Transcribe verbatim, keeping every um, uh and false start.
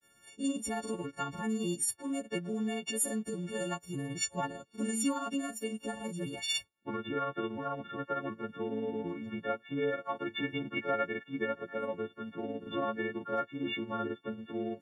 Inițiatorul campaniei spune pe bune ce se întâmplă la tine în școală. Bună ziua, bine ați venit la Radio Iași! Bună ziua, te mulțumesc foarte mult pentru invitație. Apreciez implicarea, deschiderea pe care o aveți pentru zona de educație și mai ales pentru